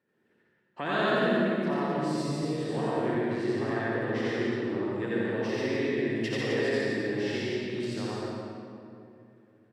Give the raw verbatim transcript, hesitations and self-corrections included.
Hayatın tatminsizliği var ve bizi hayatta başarılı ya da başarılı bir çabaya sebep şey bir zaman.